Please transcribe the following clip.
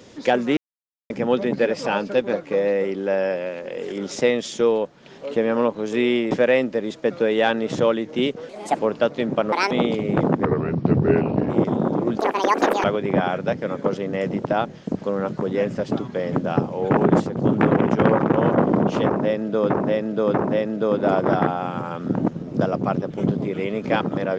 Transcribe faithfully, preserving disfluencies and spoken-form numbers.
Galdino è anche molto interessante perché il, il senso, chiamiamolo così, differente rispetto agli anni soliti ci ha portato in pannoni veramente belli. Il lago di Garda, che è una cosa inedita, con un'accoglienza stupenda, o il secondo giorno scendendo, scendendo, scendendo da, da, dalla parte appunto tirrenica, meravigliosa.